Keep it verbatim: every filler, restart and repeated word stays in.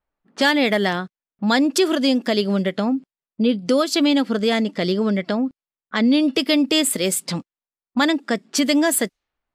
చాని ఎడల మంచి హృదయం కలిగి ఉండటం, నిర్దోషమైన హృదయాన్ని కలిగి ఉండటం అన్నింటికంటే శ్రేష్టం. మనం ఖచ్చితంగా సత్య